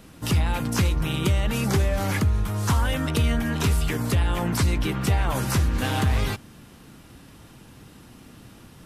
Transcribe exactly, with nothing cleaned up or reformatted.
Cab, take me anywhere. I'm in if you're down to get down tonight.